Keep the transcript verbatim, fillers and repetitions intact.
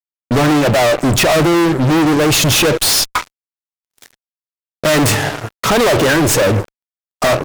learning about each other, new relationships. And kind of like Aaron said, uh,